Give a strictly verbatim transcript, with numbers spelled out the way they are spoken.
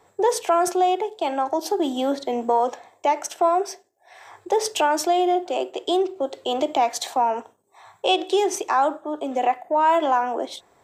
This translator can also be used in both text forms. This translator takes the input in the text form. It gives the output in the required language.